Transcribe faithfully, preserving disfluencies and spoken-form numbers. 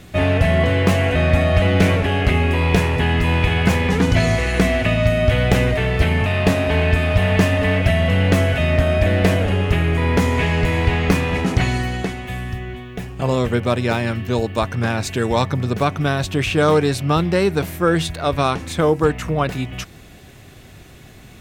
Hello everybody, I am Bill Buckmaster. Welcome to the Buckmaster Show. It is Monday, the first of October twenty twenty.